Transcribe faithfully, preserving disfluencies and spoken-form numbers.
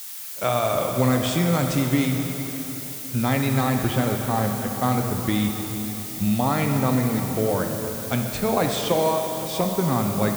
Uh, when I've seen it on T V, ninety-nine percent of the time, I found it to be mind-numbingly boring. Until I saw something on, like,